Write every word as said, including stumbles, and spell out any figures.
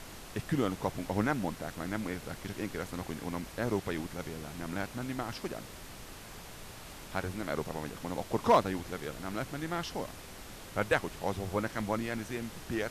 egy külön kapunk, ahol nem mondták meg, nem értek ki, csak én kérdeztem, hogy onnan európai útlevéllel nem lehet menni máshogyan? Hát ez nem Európában megyek, mondom, akkor kanadai útlevéllel nem lehet menni máshol? Hát dehogy az, ahol nekem van ilyen, ilyen pé er